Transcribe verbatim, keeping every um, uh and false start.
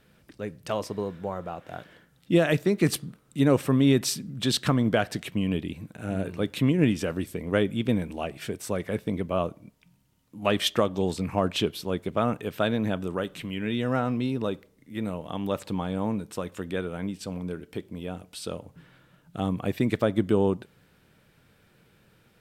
Like, tell us a little more about that. Yeah, I think it's, you know, for me, it's just coming back to community. Uh, mm-hmm. Like, community is everything, right? Even in life, it's like I think about life struggles and hardships. Like, if I don't, if I didn't have the right community around me, like, you know, I'm left to my own. It's like, forget it. I need someone there to pick me up. So, um, I think if I could build